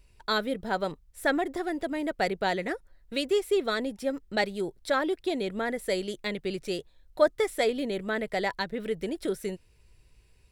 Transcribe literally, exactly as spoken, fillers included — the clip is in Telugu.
ఆవిర్భావం, సమర్థవంతమైన పరిపాలన, విదేశీ వాణిజ్యం మరియు చాళుక్య నిర్మాణ శైలి అని పిలిచే కొత్త శైలి నిర్మాణ కళ అభివృద్ధిని చూసింది.